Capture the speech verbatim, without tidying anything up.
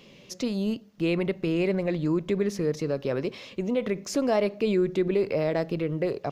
ഈ ഗെയിമിൻ്റെ പേര് നിങ്ങൾ യൂട്യൂബിൽ സെർച്ച് ചെയ്ത് നോക്കിയാൽ മതി. ഇതിൻ്റെ ട്രിക്സും കാര്യമൊക്കെ യൂട്യൂബിൽ ആഡ് ആക്കിയിട്ടുണ്ട്.